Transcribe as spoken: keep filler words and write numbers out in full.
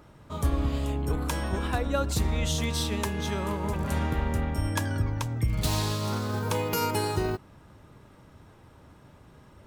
又何苦还要继续迁就？